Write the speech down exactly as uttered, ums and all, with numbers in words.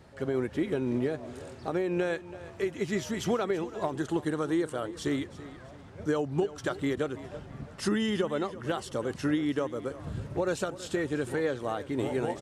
community, and yeah, I mean, uh, it, it is, it's what I mean, I'm just looking over there, Frank, see the old muckstack here, don't it? Treed over, not grassed over, treed over, but what a sad state of affairs like, innit, you know.